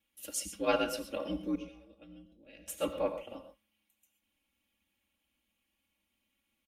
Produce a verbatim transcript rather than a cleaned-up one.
està situada sobre un pujol al nord-oest del poble.